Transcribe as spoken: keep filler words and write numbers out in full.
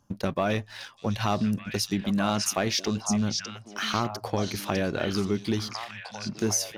dabei und haben das Webinar zwei Stunden Hardcore gefeiert. Also wirklich, das